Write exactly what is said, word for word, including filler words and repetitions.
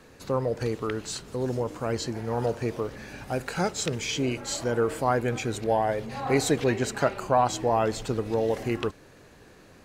Thermal paper, it's a little more pricey than normal paper. I've cut some sheets that are five inches wide, basically just cut crosswise to the roll of paper.